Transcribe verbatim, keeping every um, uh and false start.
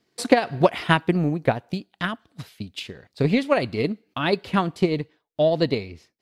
Let's look at what happened when we got the Apple feature. So here's what I did. I counted all the days.